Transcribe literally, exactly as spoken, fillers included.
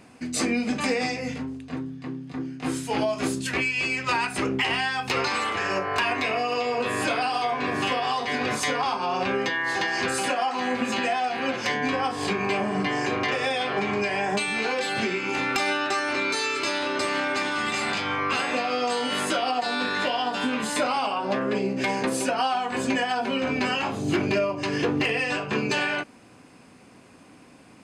to the day before the streetlights were ever lit. I know some fall in the charge, some is never nothing, no, it will never be. I know some fall through sorry, sorry's never nothing, no, it will never